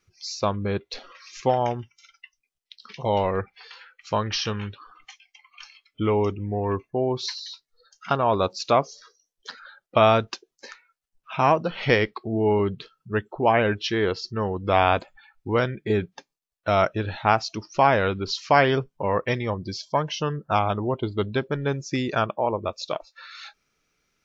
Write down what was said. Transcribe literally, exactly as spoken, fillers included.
submit form or function load more posts and all that stuff. But how the heck would require J S know that when it uh, it has to fire this file or any of this function, and what is the dependency and all of that stuff?